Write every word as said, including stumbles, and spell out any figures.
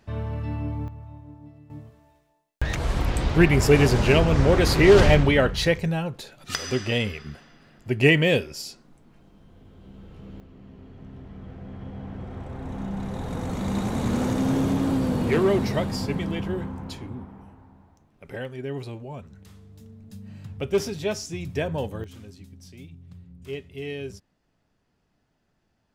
Greetings, ladies and gentlemen, Mortis here, and we are checking out another game. The game is Euro Truck Simulator two. Apparently there was a one. But this is just the demo version, as you can see. It is